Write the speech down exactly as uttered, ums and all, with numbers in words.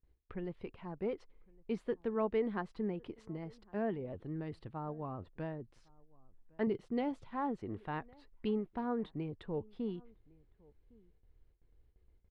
prolific habit is that the robin has to make its nest earlier than most of our wild birds, and its nest has, in fact, been found near Torquay